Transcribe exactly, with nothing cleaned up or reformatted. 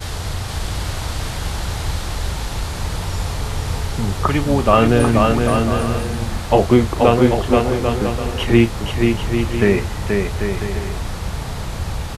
음, 그리고 나는 나는 나는 어 그 나는 나는 나는 캐릭 캐릭 캐릭 네 네 네